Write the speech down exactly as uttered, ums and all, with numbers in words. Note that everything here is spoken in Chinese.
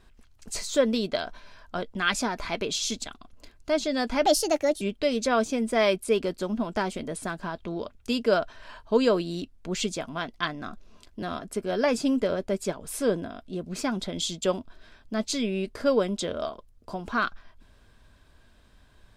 顺利的呃拿下台北市长。但是呢，台北市的格局对照现在这个总统大选的萨卡都，第一个侯友宜不是蒋万安呐、啊，那这个赖清德的角色呢也不像陈时中，那至于柯文哲、哦、恐怕